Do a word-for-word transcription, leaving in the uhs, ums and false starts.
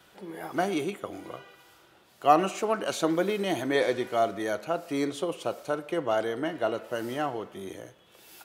मैं यही कहूँगा, कॉन्स्टिट्यूएंट असेंबली ने हमें अधिकार दिया था, तीन सौ सत्तर के बारे में गलतफहमियाँ होती है।